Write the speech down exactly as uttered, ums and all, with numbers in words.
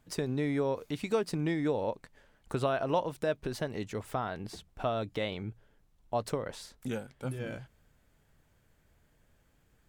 to New York, if you go to New York, because like, a lot of their percentage of fans per game are tourists. Yeah, definitely. Yeah.